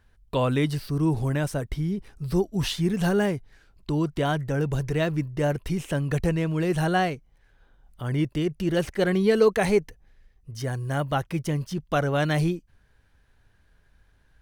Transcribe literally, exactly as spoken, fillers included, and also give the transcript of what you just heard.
College सुरू होण्यासाठी जो उशीर झालाय तो त्या दळभद्र्या विद्यार्थी संघटनेमुळे झालाय आणि ते तिरस्करणीय लोक आहेत, ज्यांना बाकीच्यांची पर्वा नाही.